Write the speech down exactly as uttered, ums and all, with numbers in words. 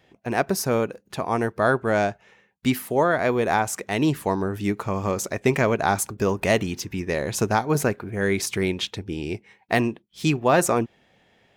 an episode to honor Barbara, before I would ask any former View co-host, I think I would ask Bill Getty to be there. So that was like very strange to me. And he was on